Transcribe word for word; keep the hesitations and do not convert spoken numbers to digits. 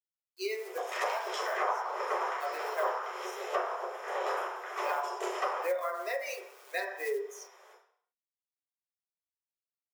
in the abstract of interpreting. Now, there are many methods